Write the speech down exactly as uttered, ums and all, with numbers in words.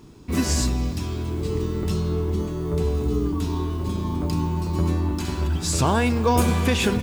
This sign gone fishing.